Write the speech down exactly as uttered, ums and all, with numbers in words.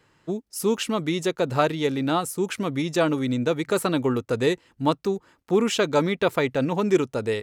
ಅವು ಸೂಕ್ಷ್ಮಬೀಜಕಧಾರಿಯಲ್ಲಿನ ಸೂಕ್ಷ್ಮಬೀಜಾಣುವಿನಿಂದ ವಿಕಸನಗೊಳ್ಳುತ್ತದೆ ಮತ್ತು ಪುರುಷ ಗಮೀಟಫೈಟ್ ಅನ್ನು ಹೊಂದಿರುತ್ತದೆ.